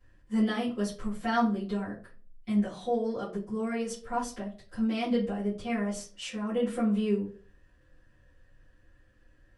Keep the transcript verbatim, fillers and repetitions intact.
The night was profoundly dark, and the whole of the glorious prospect commanded by the terrace shrouded from view.